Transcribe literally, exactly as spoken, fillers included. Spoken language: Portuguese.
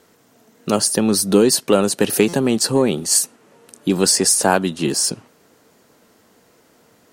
Nós temos dois planos perfeitamente ruins, e você sabe disso.